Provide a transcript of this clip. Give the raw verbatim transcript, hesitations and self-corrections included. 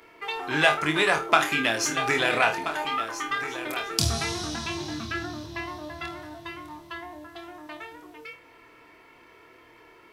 Las primeras páginas de la radio.